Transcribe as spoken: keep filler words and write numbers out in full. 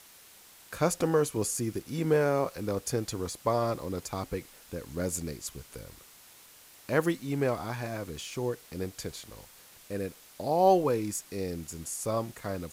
Customers will see the email and they'll tend to respond on a topic that resonates with them. Every email I have is short and intentional, and it always ends in some kind of